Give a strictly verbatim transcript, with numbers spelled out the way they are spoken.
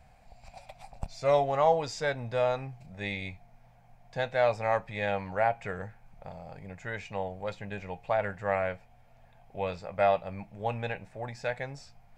So when all was said and done, the ten thousand R P M Raptor, uh, you know, traditional Western Digital platter drive, was about a one minute and forty seconds.